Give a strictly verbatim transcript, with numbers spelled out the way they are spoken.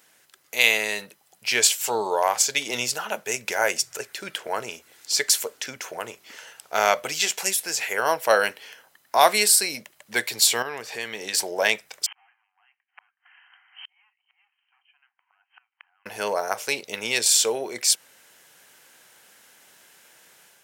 and just ferocity. And he's not a big guy. He's like two twenty, six foot two twenty. Uh, but he just plays with his hair on fire. And obviously, the concern with him is length. Hill athlete, and he is so exp-